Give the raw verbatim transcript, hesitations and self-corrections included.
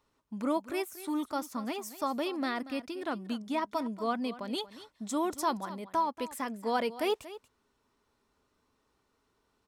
Brokerage शुल्कसँगै सबै marketing र विज्ञापन गर्ने पनि जोड्छ भन्ने त अपेक्षा गरेकै थिइनँ।